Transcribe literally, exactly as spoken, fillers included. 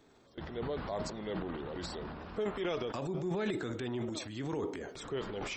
А вы бывали когда-нибудь в Европе?